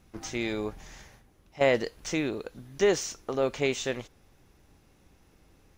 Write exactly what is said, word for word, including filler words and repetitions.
to head to this location.